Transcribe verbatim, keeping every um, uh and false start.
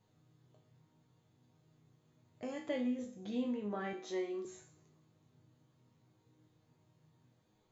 это list gimme my джеймс